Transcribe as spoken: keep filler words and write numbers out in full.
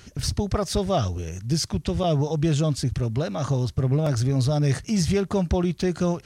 współpracowały, dyskutowały o bieżących problemach, o problemach związanych i z wielką polityką,